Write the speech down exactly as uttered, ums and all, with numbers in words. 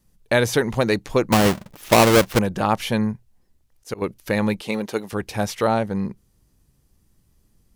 at a certain point, they put my father up for an adoption. So what family came and took him for a test drive, and